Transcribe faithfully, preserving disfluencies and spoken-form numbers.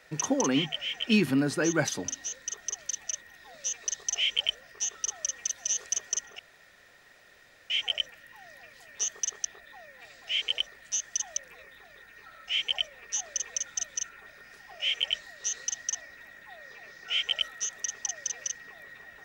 and calling even as they wrestle.